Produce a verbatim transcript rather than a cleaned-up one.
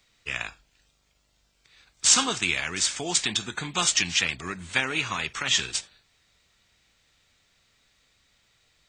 air. Some of the air is forced into the combustion chamber at very high pressures.